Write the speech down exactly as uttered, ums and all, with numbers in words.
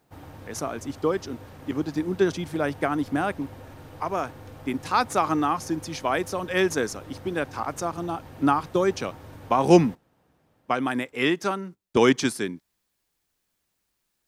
besser als ich Deutsch und ihr würdet den Unterschied vielleicht gar nicht merken. Aber den Tatsachen nach sind sie Schweizer und Elsässer. Ich bin der Tatsache nach Deutscher. Warum? Weil meine Eltern Deutsche sind.